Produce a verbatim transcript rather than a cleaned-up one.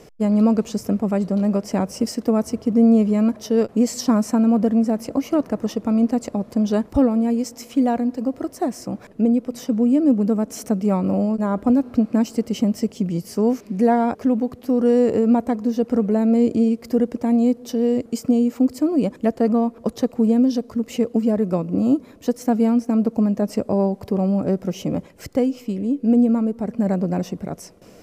Ja nie mogę przystępować do negocjacji w sytuacji, kiedy nie wiem, czy jest szansa na modernizację ośrodka. Proszę pamiętać o tym, że Polonia jest filarem tego procesu. My nie potrzebujemy budować stadionu na ponad piętnaście tysięcy kibiców dla klubu, który ma tak duże problemy i który pytanie, czy istnieje i funkcjonuje. Dlatego oczekujemy, że klub się uwiarygodni, przedstawiając nam dokumentację, o którą prosimy. W tej chwili my nie mamy partnera do dalszej pracy.